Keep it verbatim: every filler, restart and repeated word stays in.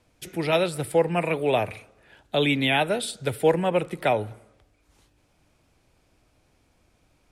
disposades de forma regular, alineades de forma vertical.